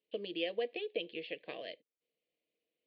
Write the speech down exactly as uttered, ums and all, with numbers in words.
media what they think you should call it.